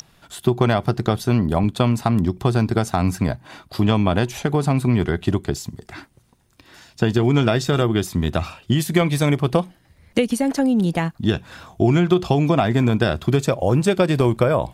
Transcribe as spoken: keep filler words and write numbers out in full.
수도권의 아파트값은 영 점 삼육 퍼센트가 상승해 구 년 만에 최고 상승률을 기록했습니다. 자, 이제 오늘 날씨 알아보겠습니다. 이수경 기상 리포터. 네, 기상청입니다. 예, 오늘도 더운 건 알겠는데 도대체 언제까지 더울까요?